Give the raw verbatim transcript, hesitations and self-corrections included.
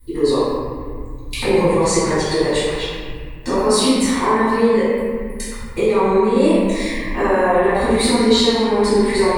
du besoin pour revoir ces pratiques de pâturage. Donc ensuite, en avril et en mai, euh, la production des chèvres monte de plus en plus.